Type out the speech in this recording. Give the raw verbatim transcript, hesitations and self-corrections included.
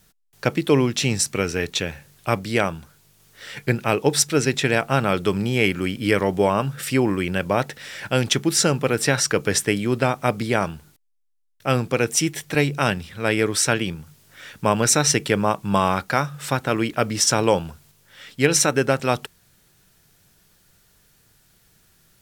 Capitolul cincisprezece. Abiam. În al optsprezecelea an al domniei lui Ieroboam, fiul lui Nebat, a început să împărățească peste Iuda Abiam. A împărățit trei ani la Ierusalim. Mama sa se chema Maaca, fata lui Abisalom. El s-a dedat la